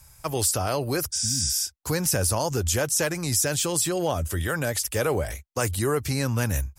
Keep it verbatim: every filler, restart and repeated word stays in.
Travel style with Quince has all the jet-setting essentials you'll want for your next getaway, like European linen,